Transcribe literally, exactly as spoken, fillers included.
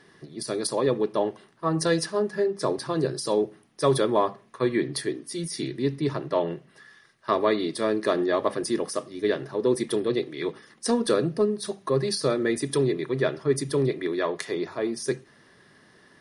以上嘅所有活動限制餐廳就餐人數，州長話佢完全支持呢一啲行動。夏威夷將近有百分之六十二嘅人口都接種咗疫苗，州長敦促嗰啲尚未接種疫苗嘅人去接種疫苗，尤其係食